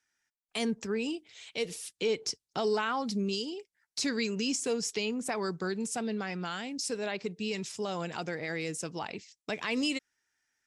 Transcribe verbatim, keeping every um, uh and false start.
And three, it, it allowed me to release those things that were burdensome in my mind so that I could be in flow in other areas of life. Like I needed